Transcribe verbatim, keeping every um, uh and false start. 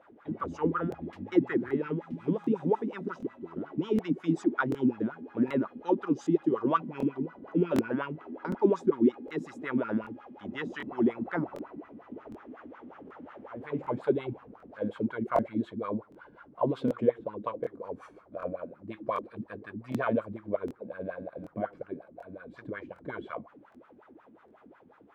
sobre integrado no edifício ainda, mas em outro sítio do mundo, uma mão a construir esse sistema de distribuir carro. I finished my study uh, some thirty-five years ago, almost a project on the topic of uh, deep web and, and the design of a deep web and, and, and, and the situation of Curaçao.